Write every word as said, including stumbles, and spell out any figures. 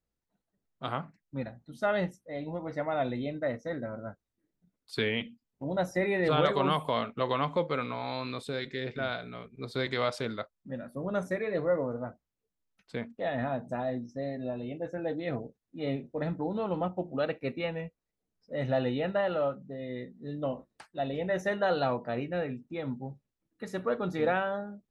Ajá, Mira, tú sabes, hay un juego que se llama La Leyenda de Zelda, ¿verdad? sí. Una serie O de sea, lo juegos, conozco, lo conozco, pero no, no sé de qué es sí, la, no, no sé de qué va a Zelda. mira, son una serie de juegos, ¿verdad? Sí. Que, ajá, está el Zelda, La Leyenda de Zelda es viejo. Y, eh, por ejemplo, uno de los más populares que tiene es La Leyenda de, lo- de- no, La Leyenda de Zelda, La Ocarina del Tiempo, que se puede considerar